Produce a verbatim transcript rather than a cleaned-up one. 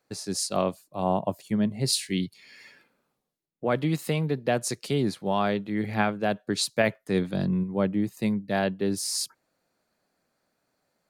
of uh, of human history. Why do you think that that's the case? Why do you have that perspective, and why do you think that is